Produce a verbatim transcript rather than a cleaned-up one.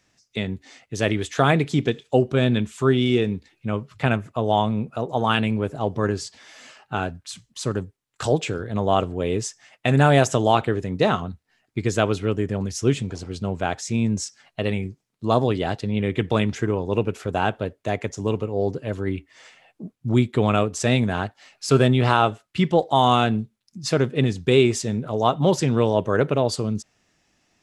in is that he was trying to keep it open and free and, you know, kind of along aligning with Alberta's uh, sort of culture in a lot of ways. And then now he has to lock everything down because that was really the only solution because there was no vaccines at any level yet. And, you know, you could blame Trudeau a little bit for that, but that gets a little bit old every week going out saying that. So then you have people on sort of in his base and a lot, mostly in rural Alberta, but also in